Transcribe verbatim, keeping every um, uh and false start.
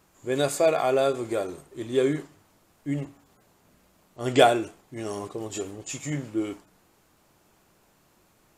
Venafal alav gal. Il y a eu une, un gal, une, un, comment dire, une monticule de,